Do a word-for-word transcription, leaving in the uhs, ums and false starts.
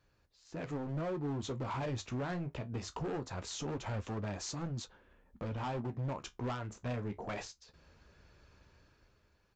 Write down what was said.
Several nobles of the highest rank at this court have sought her for their sons, but I would not grant their request."